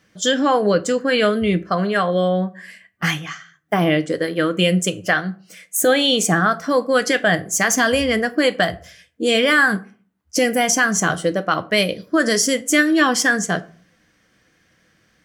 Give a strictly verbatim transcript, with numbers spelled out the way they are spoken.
之后我就会有女朋友咯。哎呀，戴尔觉得有点紧张，所以想要透过这本小小恋人的绘本，也让正在上小学的宝贝，或者是将要上小